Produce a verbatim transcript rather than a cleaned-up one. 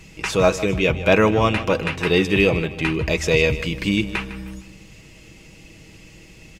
So that's going to be a better one, but in today's video I'm going to do X A M P P.